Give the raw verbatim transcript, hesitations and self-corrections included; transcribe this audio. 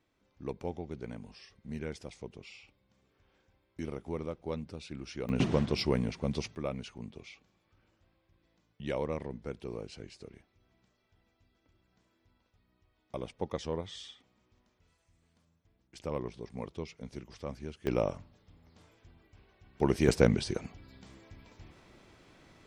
lo poco que tenemos. Mira estas fotos y recuerda cuántas ilusiones, cuántos sueños, cuántos planes juntos. Y ahora romper toda esa historia. A las pocas horas estaban los dos muertos en circunstancias que la policía está investigando.